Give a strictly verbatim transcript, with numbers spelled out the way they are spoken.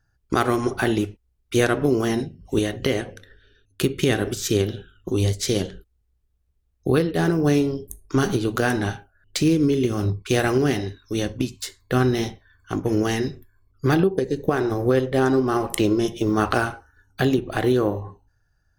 maromo alip pyerabongwen wi adek ki pyerabicel wi acel. Wel dano weng ma i Uganda tye milion pyerangwen wi abic tone abongwen ma lube ki kwano wel dano ma otime i mwaka alip aryo